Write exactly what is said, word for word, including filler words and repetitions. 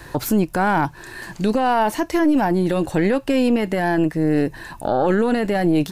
없으니까 누가 사퇴 아니면 아닌 이런 권력 게임에 대한 그 언론에 대한 얘기